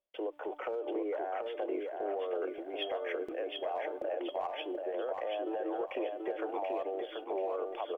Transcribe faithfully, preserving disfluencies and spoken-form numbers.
to look concurrently at studies for restructure as well and options there, and then looking at different models for public